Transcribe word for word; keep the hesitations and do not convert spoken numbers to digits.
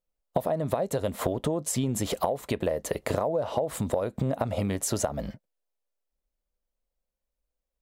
Auf einem weiteren Foto ziehen sich aufgeblähte, graue Haufenwolken am Himmel zusammen.